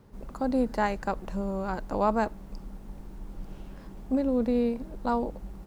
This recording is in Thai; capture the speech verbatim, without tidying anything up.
ก็ดีใจกับเธออะแต่ว่าแบบไม่รู้ดิเรา